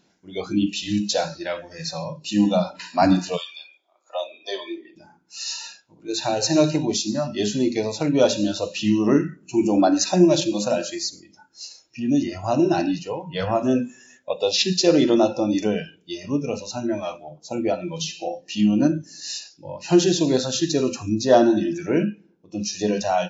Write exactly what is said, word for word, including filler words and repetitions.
우리가 흔히 비유장이라고 해서 비유가 많이 들어있는 그런 내용입니다. 우리가 잘 생각해 보시면 예수님께서 설교하시면서 비유를 종종 많이 사용하신 것을 알 수 있습니다. 비유는 예화는 아니죠. 예화는 어떤 실제로 일어났던 일을 예로 들어서 설명하고 설교하는 것이고, 비유는 뭐 현실 속에서 실제로 존재하는 일들을 어떤 주제를 잘